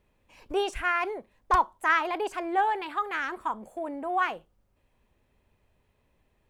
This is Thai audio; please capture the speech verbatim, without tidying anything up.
ดิฉันตกใจและดิฉันลื่นในห้องน้ำของคุณด้วย